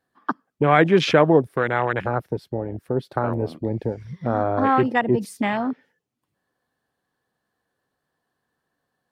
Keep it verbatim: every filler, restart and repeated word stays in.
No, I just shoveled for an hour and a half this morning. First time oh. this winter. Uh, oh, it, you got a big snow?